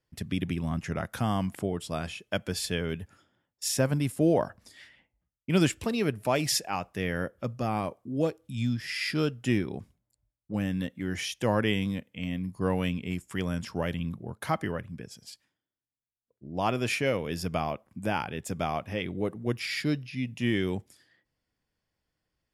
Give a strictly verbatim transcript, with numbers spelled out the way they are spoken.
to b two b launcher dot com forward slash episode seventy-four. You know, there's plenty of advice out there about what you should do when you're starting and growing a freelance writing or copywriting business. A lot of the show is about that. It's about, hey, what what should you do